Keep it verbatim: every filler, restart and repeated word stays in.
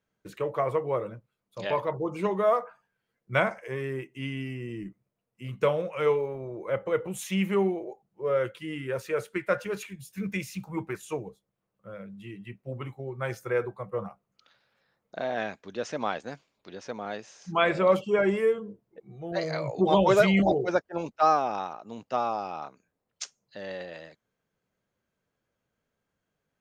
Esse que é o caso agora, né? São Paulo é. acabou de jogar, né? E, e então eu, é, é possível é, que assim, as expectativas de trinta e cinco mil pessoas é, de, de público na estreia do campeonato. É, podia ser mais, né? Podia ser mais. Mas é. eu acho que aí um, é, uma, coisa, uma coisa que não tá, não tá é...